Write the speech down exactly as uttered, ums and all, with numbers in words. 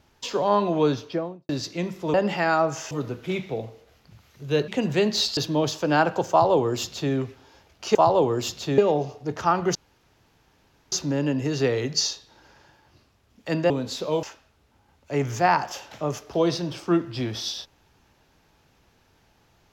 strong was Jones's influence then have over the people that convinced his most fanatical followers to kill followers to kill the congressmen and his aides, and then influence over a vat of poisoned fruit juice